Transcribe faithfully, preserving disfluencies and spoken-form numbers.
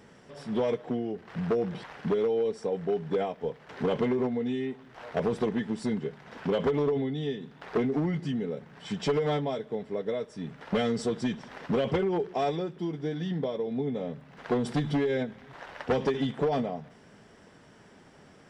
doar cu bobi de rouă sau bobi de apă. Drapelul României a fost tropit cu sânge. Drapelul României, în ultimele și cele mai mari conflagrații, ne-a însoțit. Drapelul, alături de limba română, constituie poate icoana